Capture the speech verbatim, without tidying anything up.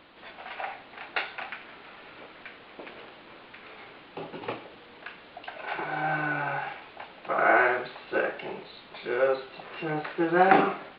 Uh, five seconds just to test it out.